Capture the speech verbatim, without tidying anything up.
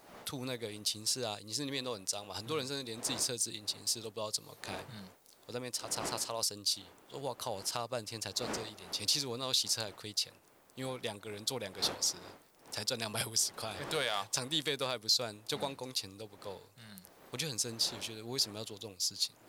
吐那个引擎室啊，引擎室里面都很脏嘛，很多人甚至连自己测试引擎室都不知道怎么开。嗯、我在那边擦擦擦擦到生气，说哇靠，我擦了半天才赚这一点钱，其实我那时候洗车还亏钱，因为我两个人做两个小时才赚两百五十块。对啊，场地费都还不算，就光工钱都不够。嗯，我就很生气，我觉得我为什么要做这种事情？